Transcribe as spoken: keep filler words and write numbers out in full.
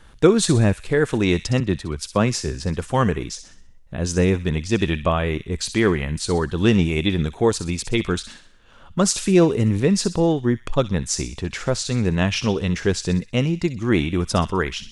those who have carefully attended to its vices and deformities, as they have been exhibited by experience or delineated in the course of these papers, must feel invincible repugnancy to trusting the national interest in any degree to its operation.